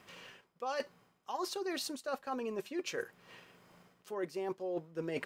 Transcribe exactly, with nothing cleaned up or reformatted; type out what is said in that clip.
But also there's some stuff coming in the future. For example, the Make